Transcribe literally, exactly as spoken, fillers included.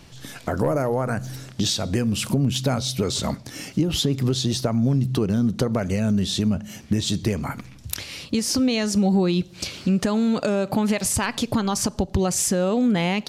Agora é a hora de sabermos como está a situação. E eu sei que você está monitorando, trabalhando em cima desse tema. Isso mesmo, Rui. Então, uh, conversar aqui com a nossa população, né,